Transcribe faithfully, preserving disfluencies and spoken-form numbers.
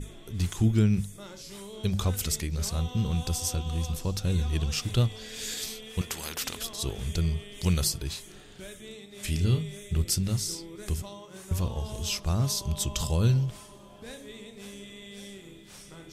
die Kugeln im Kopf des Gegners landen und das ist halt ein Riesenvorteil in jedem Shooter und du halt stirbst so und dann wunderst du dich. Viele nutzen das einfach auch aus Spaß, um zu trollen